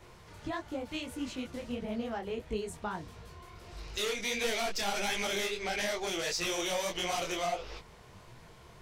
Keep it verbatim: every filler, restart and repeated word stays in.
क्या कहते इसी क्षेत्र के रहने वाले तेजपाल। एक दिन देखा चार गाय मर गई, मैंने कोई वैसे ही हो गया होगा बीमार दीवार।